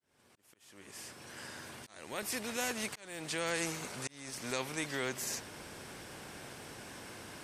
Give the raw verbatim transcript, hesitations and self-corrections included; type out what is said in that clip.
fish waste. And once you do that, you can enjoy these lovely growths